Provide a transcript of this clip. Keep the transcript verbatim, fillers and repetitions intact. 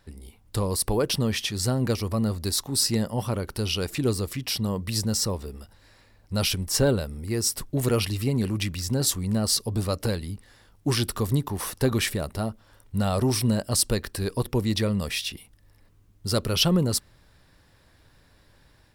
To społeczność zaangażowana w dyskusję o charakterze filozoficzno-biznesowym. Naszym celem jest uwrażliwienie ludzi biznesu i nas, obywateli, użytkowników tego świata, na różne aspekty odpowiedzialności. Zapraszamy na